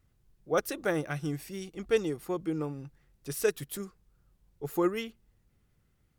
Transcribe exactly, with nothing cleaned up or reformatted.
Wɔte bɛn ahemfi mpanimfo binom te sɛ Tutu, Ofori,